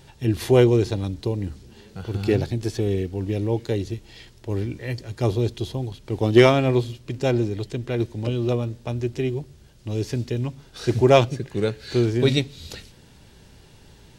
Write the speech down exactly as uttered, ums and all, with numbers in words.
el fuego de San Antonio, Ajá. porque la gente se volvía loca y se, por el, a causa de estos hongos. Pero cuando llegaban a los hospitales de los templarios, como ellos daban pan de trigo, no de centeno, se curaban. se curaban. Entonces, Oye,